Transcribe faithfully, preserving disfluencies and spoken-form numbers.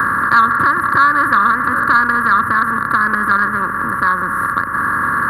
Our tenth time is our hundredth time is our thousandth time is, I don't think the thousandth is fine.